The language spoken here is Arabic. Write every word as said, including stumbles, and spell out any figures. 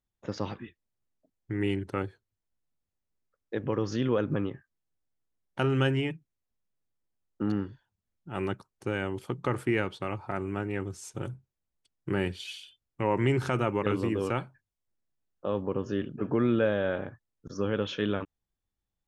يا صاحبي، مين طيب؟ البرازيل والمانيا. ألمانيا. امم أنا كنت بفكر فيها بصراحة ألمانيا بس. ماشي، هو مين خدها؟ يلا برازيل دور. صح؟ اه، برازيل بجول. آه، الظاهرة شيلة.